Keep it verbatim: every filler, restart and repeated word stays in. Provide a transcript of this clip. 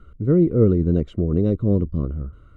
Very early the next morning I called upon her.